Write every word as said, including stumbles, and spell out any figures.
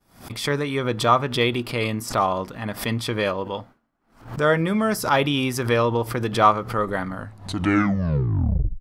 Make sure that you have a Java J D K installed and a Finch available. There are numerous I D Es available for the Java programmer. Today